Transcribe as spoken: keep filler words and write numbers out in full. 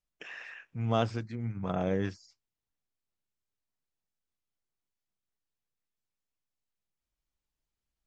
Massa demais.